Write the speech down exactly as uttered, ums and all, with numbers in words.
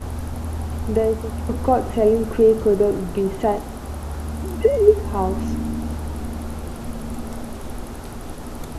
There is a food court selling Kueh Kodok beside this house.